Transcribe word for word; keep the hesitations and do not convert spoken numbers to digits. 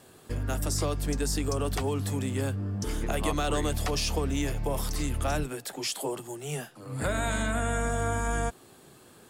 نفسات میده سیگارات هول توریه، اگه مرامت خوشخولیه باختی قلبت گوشت قربونیه.